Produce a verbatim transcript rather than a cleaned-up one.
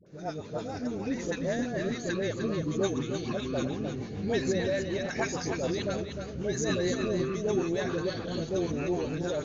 وليس ليس بدوري ما زال يتحسس بطريقه ما زال بدور واحد.